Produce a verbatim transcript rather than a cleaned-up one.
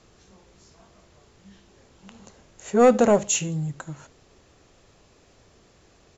федор овчинников